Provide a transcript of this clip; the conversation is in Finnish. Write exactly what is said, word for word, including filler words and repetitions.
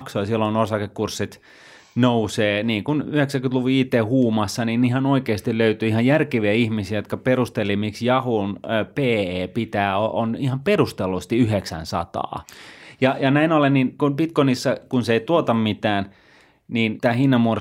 maksoi, silloin osakekurssit nousee, niin kuin yhdeksänkymmentäluvun I T-huumassa, niin ihan oikeasti löytyy ihan järkeviä ihmisiä, jotka perusteli, miksi Yahoon P E pitää, on ihan perustellusti yhdeksänsataa. Ja, ja näin ollen, niin kun Bitcoinissa, kun se ei tuota mitään, niin tämä hinnanmuodostus